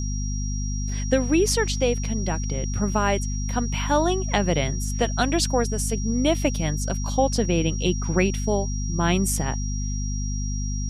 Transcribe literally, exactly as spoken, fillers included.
The research they've conducted provides compelling evidence that underscores the significance of cultivating a grateful mindset.